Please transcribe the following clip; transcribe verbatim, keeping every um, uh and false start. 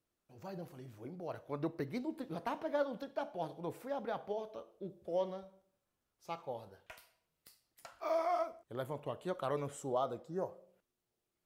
Não vai não, eu falei, vou embora. Quando eu peguei no trinco, já tava pegado no trinco da porta. Quando eu fui abrir a porta, o Conan sacorda. Ele levantou aqui, ó, carona suada aqui, ó.